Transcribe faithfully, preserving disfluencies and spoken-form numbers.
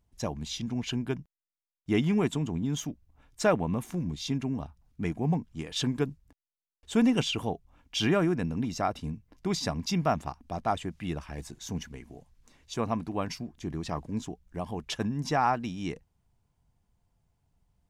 在我们心中生根。也因为种种因素，在我们父母心中啊，美国梦也生根。所以那个时候，只要有点能力家庭，都想尽办法把大学毕业的孩子送去美国，希望他们读完书就留下工作，然后成家立业。